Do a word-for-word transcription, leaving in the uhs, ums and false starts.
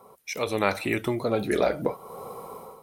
S azon át kijutunk a nagyvilágba.